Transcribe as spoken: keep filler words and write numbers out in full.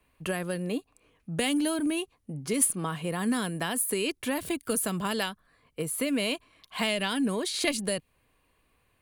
driver نے بنگلور میں جس ماہرانہ انداز سے ٹریفک کو سنبھالا، اس سے میں حیران و ششدر